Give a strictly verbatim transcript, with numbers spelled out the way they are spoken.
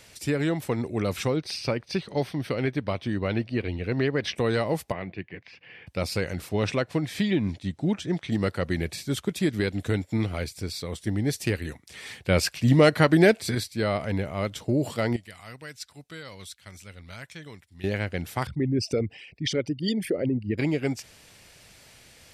Das Ministerium von Olaf Scholz zeigt sich offen für eine Debatte über eine geringere Mehrwertsteuer auf Bahntickets. Das sei ein Vorschlag von vielen, die gut im Klimakabinett diskutiert werden könnten, heißt es aus dem Ministerium. Das Klimakabinett ist ja eine Art hochrangige Arbeitsgruppe aus Kanzlerin Merkel und mehreren Fachministern, die Strategien für einen geringeren